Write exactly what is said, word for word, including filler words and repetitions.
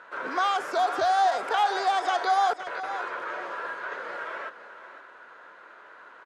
Masote, Kaliagado.